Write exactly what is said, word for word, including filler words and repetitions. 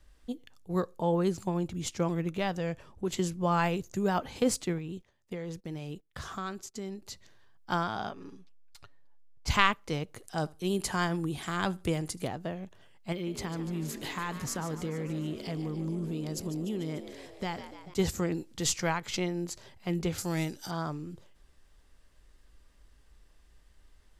we're always going to be stronger together, which is why throughout history, there has been a constant um, tactic of anytime we have band together and anytime we've had the solidarity and we're moving as one unit, that different distractions and different um,